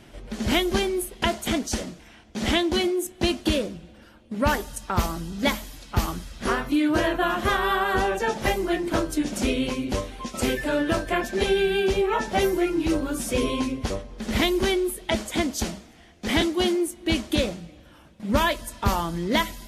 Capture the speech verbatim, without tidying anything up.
Penguins, attention. Penguins begin. Right arm, left arm. Have you ever had a penguin come to tea? Take a look at me, a penguin you will see. Penguins, attention. Penguins begin. Right arm, left